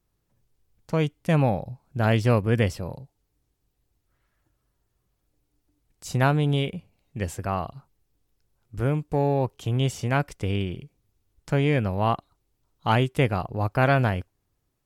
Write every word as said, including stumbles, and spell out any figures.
と言っても大丈夫でしょう。ちなみにですが、文法を気にしなくていいというのは相手がわからない